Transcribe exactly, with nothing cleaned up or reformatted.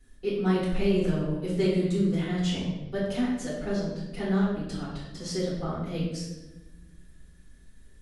It might pay, though, if they could do the hatching, but cats at present cannot be taught to sit upon eggs.